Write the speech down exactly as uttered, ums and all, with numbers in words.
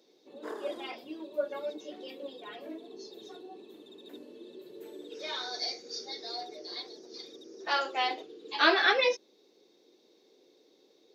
That you were going to give me diamonds or something? Yeah, it's ten dollars for diamonds. Oh, okay. I'm, I'm gonna